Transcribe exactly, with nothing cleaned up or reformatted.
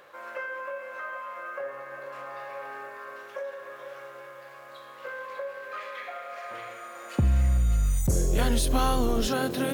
Я не спал уже три